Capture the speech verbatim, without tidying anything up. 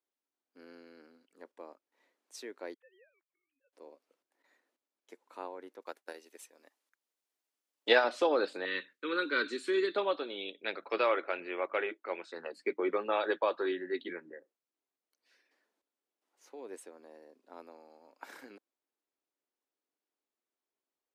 うーん、やっぱ中華と結構香りとか大事ですよね。いや、そうですね。でもなんか自炊でトマトになんかこだわる感じ分かるかもしれないです。結構いろんなレパートリーでできるんで。そうですよね。あの